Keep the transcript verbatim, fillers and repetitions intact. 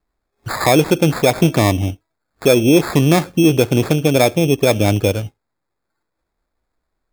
خالصتاً سیاسی کام ہے، کیا یہ سنہ کی اس ڈیفینیشن کے اندر آتے ہیں جو کہ آپ بیان کر رہے ہیں؟